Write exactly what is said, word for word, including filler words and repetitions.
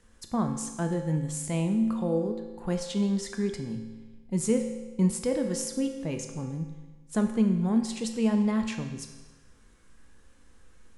response other than the same cold, questioning scrutiny, as if, instead of a sweet-faced woman, something monstrously unnatural has